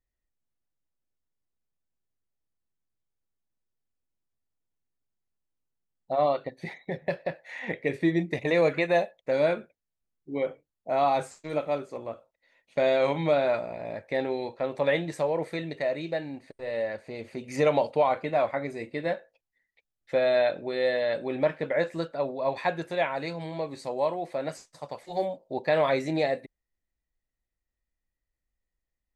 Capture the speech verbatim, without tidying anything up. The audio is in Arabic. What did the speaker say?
اه كانت في كانت في بنت حلوه كده تمام. و... اه عسولة خالص والله. فهم كانوا كانوا طالعين يصوروا فيلم تقريبا في في في جزيره مقطوعه كده او حاجه زي كده. ف و... والمركب عطلت او او حد طلع عليهم هم بيصوروا، فناس خطفوهم وكانوا عايزين يقدموا